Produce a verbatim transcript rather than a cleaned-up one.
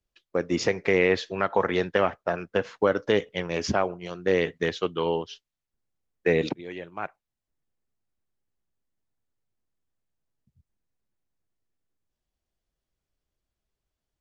pues dicen que es una corriente bastante fuerte en esa unión de, de esos dos, del río y el mar.